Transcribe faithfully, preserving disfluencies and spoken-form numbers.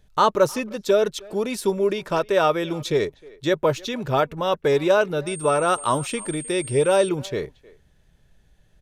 આ પ્રસિદ્ધ ચર્ચ કુરિસુમુડી ખાતે આવેલું છે, જે પશ્ચિમ ઘાટમાં પેરિયાર નદી દ્વારા આંશિક રીતે ઘેરાયેલું છે.